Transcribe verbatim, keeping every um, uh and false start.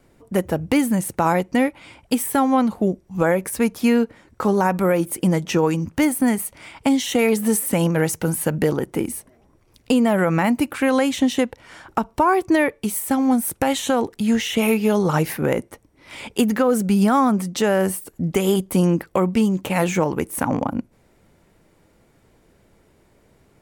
that a business partner is someone who works with you, collaborates in a joint business, and shares the same responsibilities. In a romantic relationship, a partner is someone special you share your life with. It goes beyond just dating or being casual with someone.